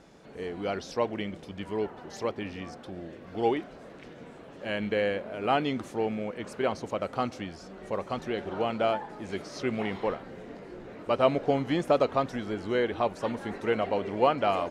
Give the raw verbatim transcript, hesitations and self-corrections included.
Uh, we are struggling to develop strategies to grow it. And uh, learning from experience of other countries for a country like Rwanda is extremely important. But I'm convinced other countries as well have something to learn about Rwanda.